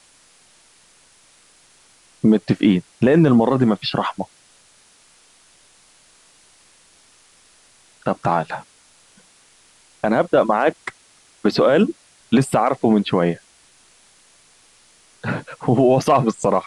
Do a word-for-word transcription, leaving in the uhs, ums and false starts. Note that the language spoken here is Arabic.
متفقين، لان المره دي مفيش رحمه. طب تعالى، انا هبدا معاك بسؤال لسه عارفه من شويه. وهو صعب الصراحه.